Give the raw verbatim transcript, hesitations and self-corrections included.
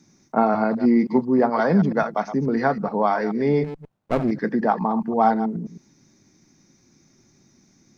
uh, di kubu yang lain juga pasti melihat bahwa ini tadi ketidakmampuan